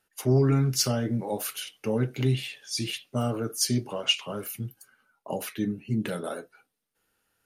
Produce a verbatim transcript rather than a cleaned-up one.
Fohlen zeigen oft deutlich sichtbare Zebrastreifen auf dem Hinterleib.